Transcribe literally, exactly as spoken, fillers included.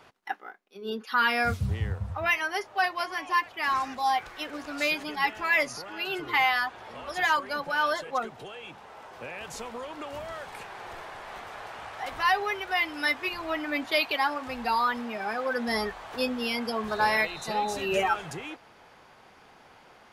ever in the entire. Alright, now this play wasn't a touchdown, but it was amazing. I tried a screen pass. Look at how good, well it worked. And some room to work. If I wouldn't have been, my finger wouldn't have been shaking, I would have been gone here. I would have been in the end zone, but I accidentally, yeah.